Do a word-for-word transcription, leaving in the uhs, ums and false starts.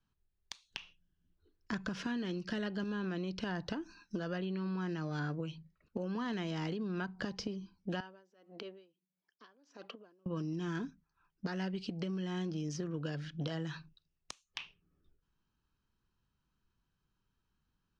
Akafaananyi kalaga maama ne taata nga balina omwana waabwe. Omwana yali mu makkati g'abazadde be. Abasatu bano bonna balabikidde mu langi nzirugavu ddala.